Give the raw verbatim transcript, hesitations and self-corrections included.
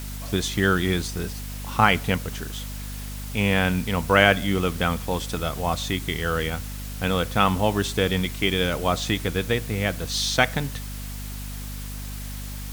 this year is the high temperatures. And, you know, Brad, you live down close to that Waseca area. I know that Tom Hoverstead indicated at Waseca that they, they had the second